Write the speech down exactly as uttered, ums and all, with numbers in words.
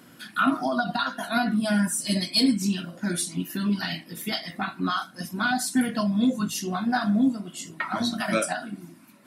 I'm all about the ambiance and the energy of a person. You feel me? Like if if I, my if my spirit don't move with you, I'm not moving with you. I don't gotta tell you.